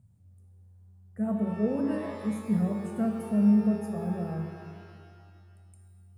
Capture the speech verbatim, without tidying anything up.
Gaborone ist die Hauptstadt von Botswana.